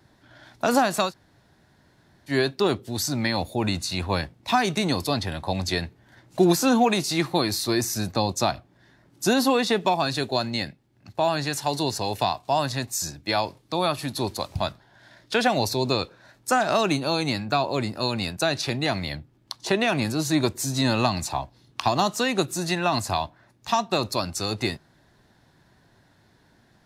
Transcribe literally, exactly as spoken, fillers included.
但是还是要绝对不是没有获利机会，它一定有赚钱的空间。股市获利机会随时都在，只是说一些包含一些观念，包含一些操作手法，包含一些指标，都要去做转换。就像我说的，在二零二一年到二零二二年，在前两年，前两年这是一个资金的浪潮。好，那这一个资金浪潮，它的转折点